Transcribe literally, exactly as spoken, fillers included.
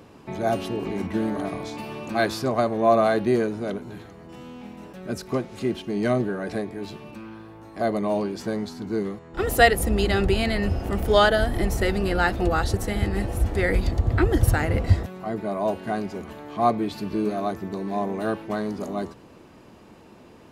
It was absolutely a dream house. I still have a lot of ideas. That it, that's what keeps me younger, I think, is having all these things to do. I'm excited to meet him. Being in from Florida and saving a life in Washington, it's very, I'm excited. I've got all kinds of hobbies to do. I like to build model airplanes. I like to